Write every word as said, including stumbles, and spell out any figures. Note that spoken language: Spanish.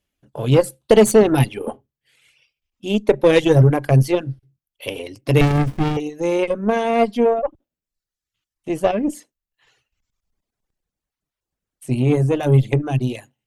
Hoy es trece de mayo y te puede ayudar una canción. El trece de mayo, ¿sí sabes? Sí, es de la Virgen María.